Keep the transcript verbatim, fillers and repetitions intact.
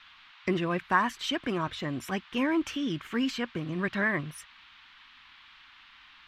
Enjoy fast shipping options like guaranteed free shipping and returns.